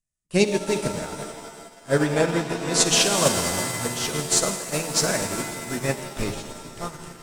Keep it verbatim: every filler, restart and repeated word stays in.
Came to think about it, I remembered that Missus Shalimar had shown some anxiety to prevent the patient from talking.